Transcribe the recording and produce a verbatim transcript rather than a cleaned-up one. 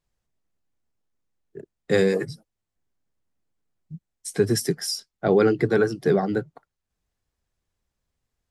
آه statistics. اولا كده لازم تبقى عندك